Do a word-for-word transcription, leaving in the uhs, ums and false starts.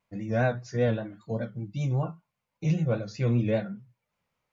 La finalidad sea la mejora continua es la evaluación y learning.